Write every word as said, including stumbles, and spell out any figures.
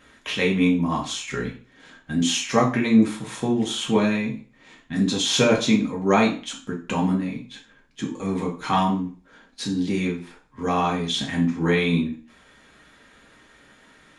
claiming mastery and struggling for full sway and asserting a right to predominate, to overcome, to live, rise and reign.